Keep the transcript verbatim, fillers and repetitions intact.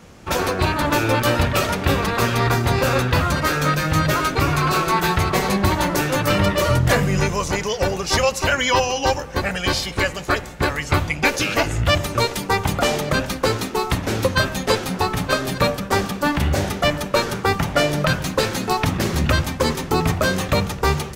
Emily was a little older, she was hairy all over. Emily, she has no fright, there is nothing that she has.